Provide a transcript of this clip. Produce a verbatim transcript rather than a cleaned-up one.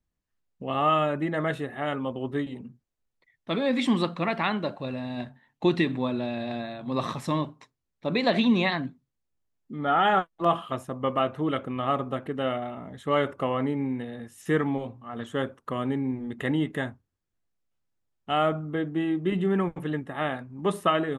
وادينا ماشي الحال مضغوطين. طب ايه مفيش مذكرات عندك ولا كتب ولا ملخصات؟ طب ايه لغيني يعني. معايا ملخص ببعتهولك النهارده كده، شوية قوانين سيرمو على شوية قوانين ميكانيكا. آه، ب- ب- بيجي منهم في الامتحان، بص عليهم.